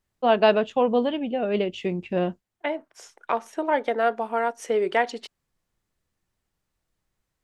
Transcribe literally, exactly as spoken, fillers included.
Galiba çorbaları bile öyle çünkü. Evet, Asyalar genel baharat seviyor. Gerçi